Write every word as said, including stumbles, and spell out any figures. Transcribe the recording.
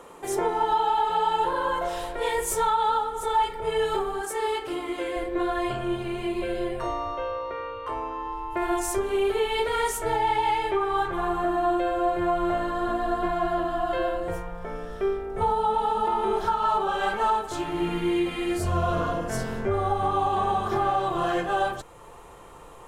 It sounds like music in my ear, the sweetest name on earth. Oh, how I love Jesus. Oh, how I love Jesus.